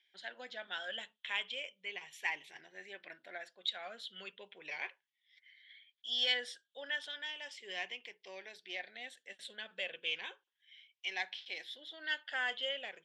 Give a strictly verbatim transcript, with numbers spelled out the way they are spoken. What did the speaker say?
Tenemos algo llamado la calle de la salsa. No sé si de pronto lo has escuchado, es muy popular. Y es una zona de la ciudad en que todos los viernes es una verbena en la que eso es una calle